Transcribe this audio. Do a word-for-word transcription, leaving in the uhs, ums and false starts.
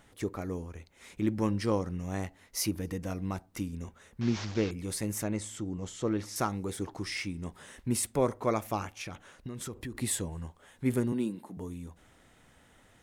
Dio calore, il buongiorno, eh, si vede dal mattino. Mi sveglio senza nessuno, solo il sangue sul cuscino. Mi sporco la faccia, non so più chi sono. Vivo in un incubo io.